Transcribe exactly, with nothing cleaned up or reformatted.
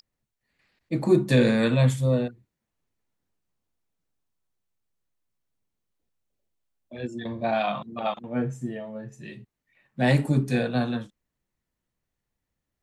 Écoute, euh, là, je dois... Vas-y, on va, on va, on va essayer, on va essayer. Bah, écoute, euh, là, là,